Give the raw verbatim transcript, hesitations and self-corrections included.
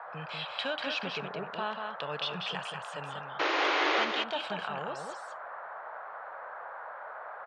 Türkisch mit dem Opa, Deutsch im Klassenzimmer. Man geht davon aus,